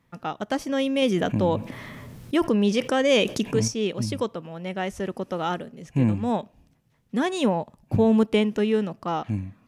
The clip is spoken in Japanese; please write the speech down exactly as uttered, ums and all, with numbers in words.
なんか私のイメージだと、うん、よく身近で聞くし、うん、お仕事もお願いすることがあるんですけども、うん、何を工務店というのか、うん、